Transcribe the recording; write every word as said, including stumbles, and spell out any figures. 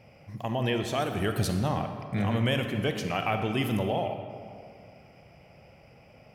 I'm on the other side of it here because I'm not. Mm-hmm. I'm a man of conviction. I, I believe in the law.